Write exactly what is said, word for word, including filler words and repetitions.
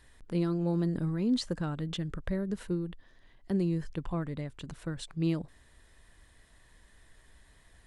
The young woman arranged the cottage and prepared the food, and the youth departed after the first meal.